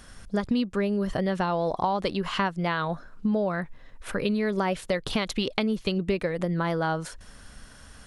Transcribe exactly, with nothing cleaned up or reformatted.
Let me bring with an avowal all that you have now, more, for in your life there can't be anything bigger than my love.